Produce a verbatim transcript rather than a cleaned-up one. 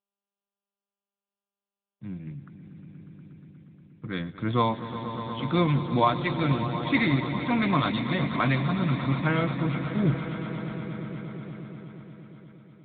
음. 그래. 그래서 지금 뭐 아직은 확실히 확정된 건 아닌데 만약에 하면은 그렇게 하고 싶고